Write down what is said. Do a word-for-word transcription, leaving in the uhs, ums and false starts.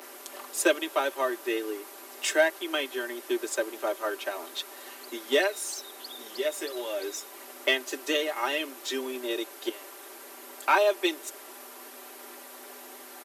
seventy-five Hard Daily, tracking my journey through the seventy-five Hard Challenge. Yes, yes it was, and today I am doing it again. I have been